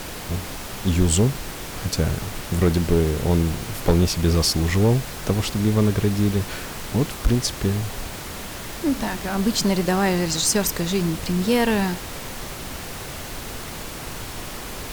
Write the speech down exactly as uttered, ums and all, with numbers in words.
Юзу, хотя вроде бы он вполне себе заслуживал того, чтобы его наградили. Вот, в принципе... Ну так, обычная рядовая режиссерская жизнь, премьеры.